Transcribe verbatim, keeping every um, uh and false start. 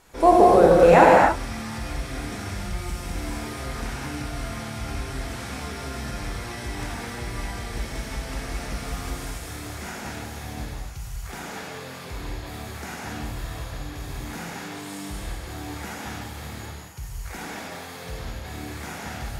또 보고 올게요.